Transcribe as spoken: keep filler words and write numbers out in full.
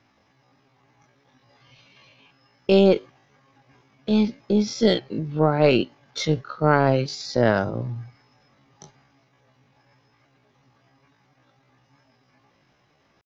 It it isn't right to cry so.